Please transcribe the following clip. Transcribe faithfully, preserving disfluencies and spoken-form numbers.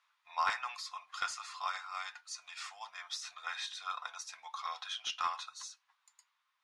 Meinungs- und Pressefreiheit sind die vornehmsten Rechte eines demokratischen Staates.